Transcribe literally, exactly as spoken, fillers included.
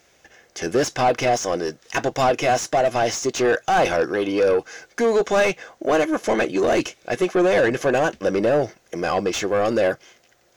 to this podcast on the Apple Podcast, Spotify, Stitcher, iHeartRadio, Google Play, whatever format you like. I think we're there, and if we're not, let me know, and I'll make sure we're on there.